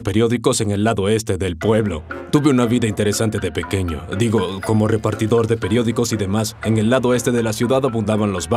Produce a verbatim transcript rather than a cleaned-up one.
periódicos en el lado este del pueblo. Tuve una vida interesante de pequeño. Digo, como repartidor de periódicos y demás. En el lado este de la ciudad abundaban los